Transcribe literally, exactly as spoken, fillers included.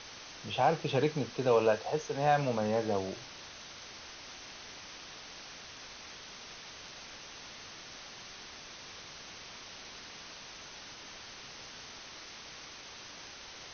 مش عارف تشاركني في كده ولا تحس ان هي مميزة و...